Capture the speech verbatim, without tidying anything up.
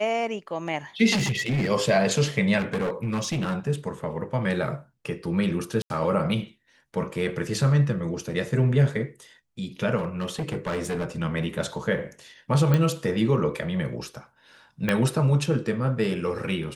y comer. Sí, sí, sí, sí. O sea, eso es genial, pero no sin antes, por favor, Pamela, que tú me ilustres ahora a mí, porque precisamente me gustaría hacer un viaje y claro, no sé qué país de Latinoamérica escoger. Más o menos te digo lo que a mí me gusta. Me gusta mucho el tema de los ríos,